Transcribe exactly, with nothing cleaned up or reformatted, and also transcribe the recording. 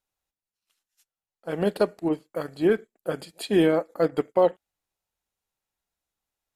I met up with Aditya at the party.